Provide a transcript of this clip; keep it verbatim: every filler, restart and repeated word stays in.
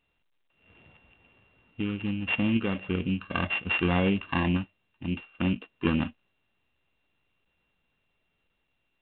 Using the same gas building class as Larry Hama and Frank Brunner.